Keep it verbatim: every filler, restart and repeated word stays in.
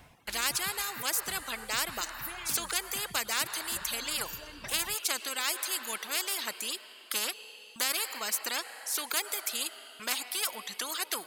રાજાના વસ્ત્ર ભંડારમાં સુગંધી પદાર્થની થેલીઓ એવી ચતુરાઈથી ગોઠવેલી હતી કે દરેક વસ્ત્ર સુગંધથી મહેકી ઉઠતું હતું.